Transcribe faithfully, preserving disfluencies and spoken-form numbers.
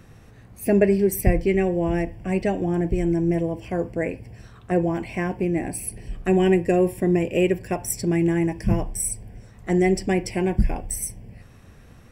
Somebody who said, you know what, I don't want to be in the middle of heartbreak. I want happiness. I want to go from my Eight of Cups to my Nine of Cups, and then to my Ten of Cups.